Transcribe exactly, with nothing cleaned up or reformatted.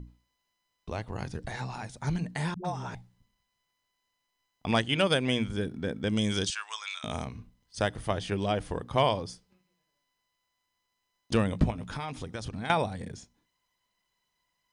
Black Rise, they're allies. I'm an ally. I'm like, you know that means that that, that means that you're willing to um, sacrifice your life for a cause during a point of conflict. That's what an ally is.